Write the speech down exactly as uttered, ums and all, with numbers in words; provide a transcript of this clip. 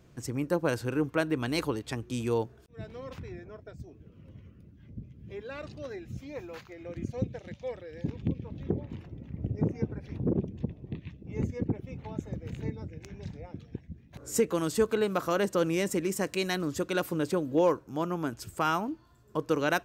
Lanzamientos para desarrollar un plan de manejo de Chanquillo. Norte y de norte a sur. El arco del cielo que el horizonte recorre desde un punto fijo es siempre fijo. Y es siempre fijo hace decenas de miles de años. Se conoció que la embajadora estadounidense Lisa Kenna anunció que la Fundación World Monuments Fund otorgará